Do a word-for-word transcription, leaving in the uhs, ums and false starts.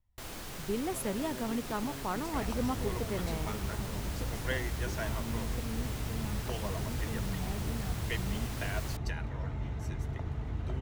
பில்ல சரியா கவனிக்காம பணம் அதிகமா கொடுத்துட்டேனே.